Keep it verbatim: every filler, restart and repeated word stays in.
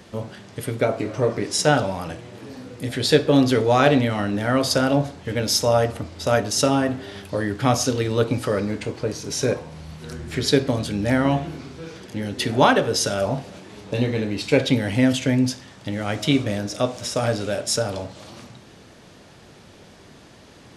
if we've got the appropriate saddle on it. If your sit bones are wide and you're on a narrow saddle, you're going to slide from side to side, or you're constantly looking for a neutral place to sit. If your sit bones are narrow and you're in too wide of a saddle, then you're going to be stretching your hamstrings and your I T bands up the size of that saddle.